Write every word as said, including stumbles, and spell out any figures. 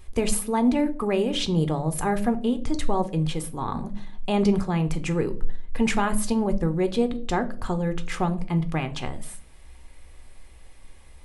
Their slender, grayish needles are from eight to twelve inches long and inclined to droop, contrasting with the rigid, dark-colored trunk and branches.